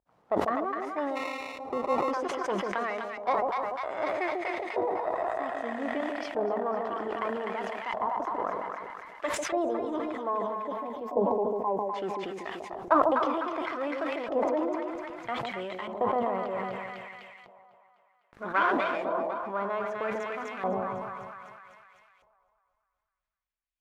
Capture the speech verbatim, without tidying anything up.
But honestly, this is so fun. You really just remember what to eat. I mean, that's what the apple's for. But sweetie, come on, let's make you some cheese pizza. Oh, and can I get the curry for the kids with? Actually, I have a better idea. Ramen. Why not explore this place?